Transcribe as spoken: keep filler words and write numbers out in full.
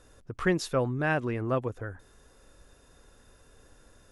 The prince fell madly in love with her.